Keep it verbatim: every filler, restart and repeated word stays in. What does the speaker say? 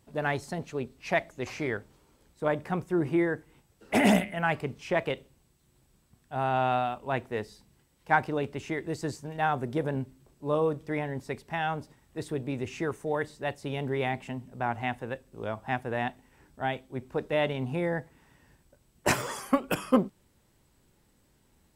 then I essentially check the shear. So I'd come through here and I could check it uh, like this. Calculate the shear. This is now the given load, three hundred six pounds. This would be the shear force. That's the end reaction, about half of it, well, half of that, right? We put that in here.